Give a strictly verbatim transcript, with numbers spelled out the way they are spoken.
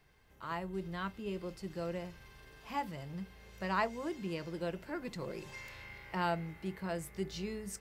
I would not be able to go to heaven, but I would be able to go to purgatory, um, because the Jews